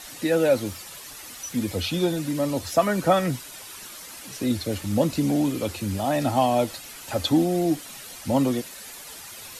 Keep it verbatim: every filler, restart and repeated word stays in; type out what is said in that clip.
Tiere, also viele verschiedene, die man noch sammeln kann. Das sehe ich zum Beispiel Monty Moose oder King Lionheart, Tattoo, Mondo